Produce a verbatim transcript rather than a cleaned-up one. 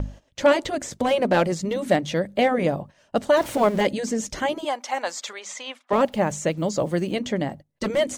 tried to explain about his new venture, Aereo, a platform that uses tiny antennas to receive broadcast signals over the internet. DeMint's